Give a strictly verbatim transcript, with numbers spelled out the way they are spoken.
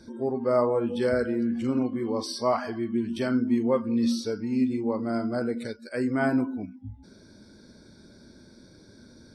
القربى والجار الجنب والصاحب بالجنب وابن السبيل وما ملكت أيمانكم.